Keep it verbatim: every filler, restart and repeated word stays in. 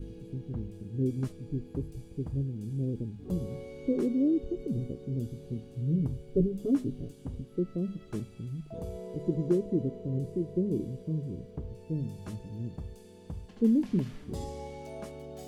thinking that maybe if you do fifty percent more than him, so it was very possible that she might have changed her name, but in spite of that, she could so far have changed her name. It could be guilty of a crime so very incongruous with the form of her name. So Miss Maxwell